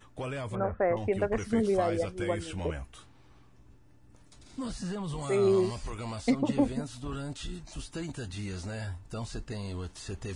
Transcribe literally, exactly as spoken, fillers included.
Qual é a avaliação que o prefeito faz até este momento? Nós fizemos uma, uma programação de eventos durante os trinta dias, né? Então você tem, você teve